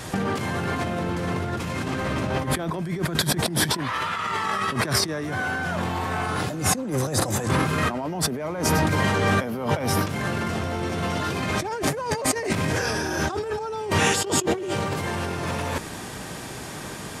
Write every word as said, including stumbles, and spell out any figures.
Je fais un grand big up à tous ceux qui me soutiennent. Au quartier ailleurs. Ah mais c'est où l'Everest en fait? Normalement c'est vers l'est. Everest. J'arrive plus à avancer. Amène-moi là-haut, je t'en supplie.